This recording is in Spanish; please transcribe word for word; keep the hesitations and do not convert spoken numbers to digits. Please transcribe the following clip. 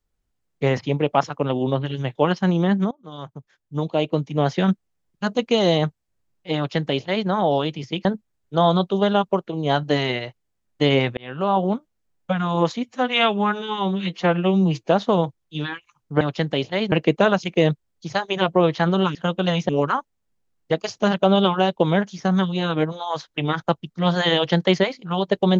que siempre pasa con algunos de los mejores animes, ¿no? No, nunca hay continuación. Fíjate que eh, ochenta y seis, ¿no? O ochenta y seis, no, no tuve la oportunidad de, de verlo aún, pero sí estaría bueno echarle un vistazo y ver, ver ochenta y seis, ver qué tal. Así que quizás, mira, aprovechando la creo que le dice ahora, ya que se está acercando la hora de comer, quizás me voy a ver unos primeros capítulos de ochenta y seis y seis y luego te comento.